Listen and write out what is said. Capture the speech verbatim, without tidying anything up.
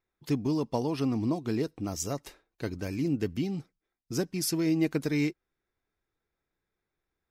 Это было положено много лет назад, когда Линда Бин, записывая некоторые